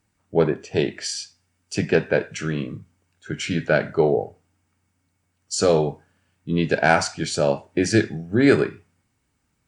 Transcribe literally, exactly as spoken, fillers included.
what it takes to get that dream, to achieve that goal. So you need to ask yourself, is it really